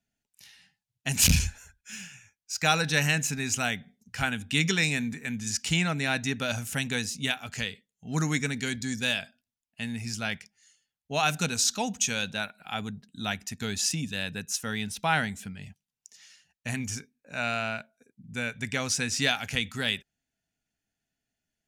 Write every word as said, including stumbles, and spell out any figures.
And Scarlett Johansson is like kind of giggling and, and is keen on the idea, but her friend goes, yeah, okay, what are we going to go do there? And he's like, well, I've got a sculpture that I would like to go see there that's very inspiring for me. And uh, the, the girl says, yeah, okay, great.